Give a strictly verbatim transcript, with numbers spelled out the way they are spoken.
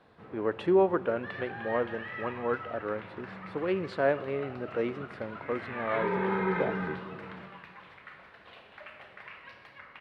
We were too overdone to make more than one-word utterances, so waiting silently in the blazing sun, closing our eyes into the dark.